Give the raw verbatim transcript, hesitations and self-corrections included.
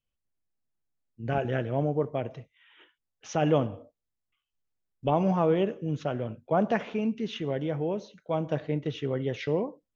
Dale, dale, vamos por parte. Salón. Vamos a ver un salón. ¿Cuánta gente llevarías vos? ¿Cuánta gente llevaría yo?